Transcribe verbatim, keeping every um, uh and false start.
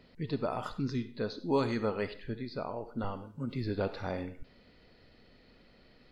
Bitte beachten Sie das Urheberrecht für diese Aufnahmen und diese Dateien.